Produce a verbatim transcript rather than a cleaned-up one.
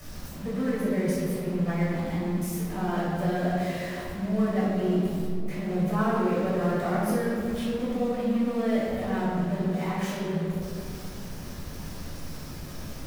The brewery is a very specific environment, and uh, the more that we kind of evaluate whether our dogs are capable to handle it, um, the actually